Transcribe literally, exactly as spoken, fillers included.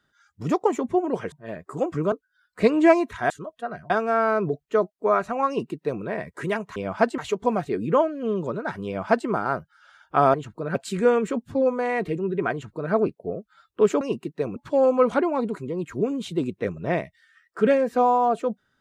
무조건 쇼폼으로 갈 수, 예, 그건 불가, 굉장히 다양할 수는 없잖아요. 다양한 목적과 상황이 있기 때문에 그냥 다해요. 하지만 쇼폼 하세요. 이런 거는 아니에요. 하지만 아, 많이 접근을 하, 지금 쇼폼에 대중들이 많이 접근을 하고 있고 또 쇼폼이 있기 때문에 쇼폼을 활용하기도 굉장히 좋은 시대이기 때문에 그래서 쇼